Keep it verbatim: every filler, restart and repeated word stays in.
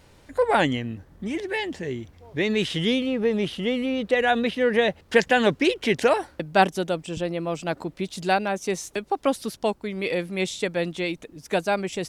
Narkomaniem, nic więcej. Wymyślili, wymyślili i teraz myślą, że przestaną pić, czy co? Bardzo dobrze, że nie można kupić. Dla nas jest po prostu spokój w mieście będzie i zgadzamy się